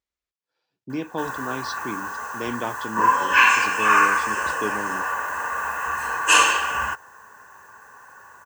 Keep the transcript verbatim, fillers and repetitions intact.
Neapolitan ice cream, named after Naples, is a variation of spumoni.